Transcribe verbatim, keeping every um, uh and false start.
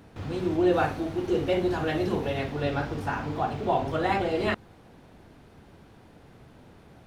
ไม่รู้เลยว่ะกูกูตื่นเต้นกูทำอะไรไม่ถูกเลยเนี่ยกูเลยมาปรึกษามึงก่อนที่กูบอกมึงคนแรกเลยเนี่ย